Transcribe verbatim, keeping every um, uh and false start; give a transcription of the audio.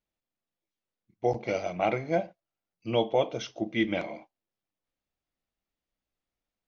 Boca amarga no pot escopir mel.